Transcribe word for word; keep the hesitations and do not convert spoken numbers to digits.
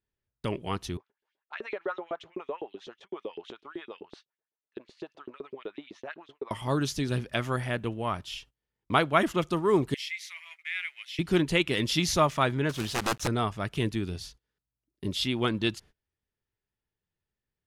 don't want to. I think I'd rather watch one of those, or two of those, or three of those, than sit through another one of these. That was one of the hardest things I've ever had to watch. My wife left the room because she saw how bad it was. She couldn't take it, and she saw five minutes when she said, "That's enough. I can't do this." And she went and did.